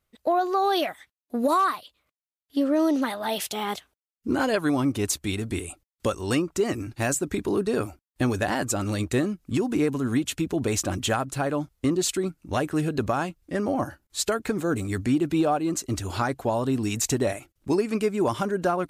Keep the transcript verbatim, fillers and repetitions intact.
or a lawyer. Why? You ruined my life, Dad. Not everyone gets B two B, but LinkedIn has the people who do. And with ads on LinkedIn, you'll be able to reach people based on job title, industry, likelihood to buy, and more. Start converting your B two B audience into high-quality leads today. We'll even give you a one hundred dollars